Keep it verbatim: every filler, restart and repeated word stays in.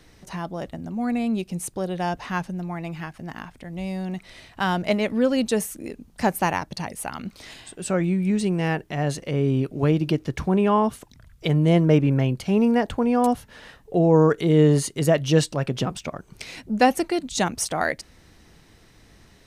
tablet in the morning. You can split it up half in the morning, half in the afternoon. Um, and it really just cuts that appetite some. So are you using that as a way to get the twenty off and then maybe maintaining that twenty off? Or is, is that just like a jump start? That's a good jump start.